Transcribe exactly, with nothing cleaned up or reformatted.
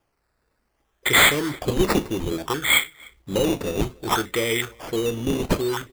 To some political leaders, May Day is a day for a military